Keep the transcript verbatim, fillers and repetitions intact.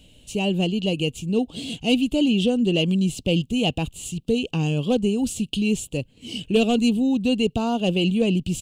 Vallée de la Gatineau invitait les jeunes de la municipalité à participer à un rodéo cycliste. Le rendez-vous de départ avait lieu à l'épicerie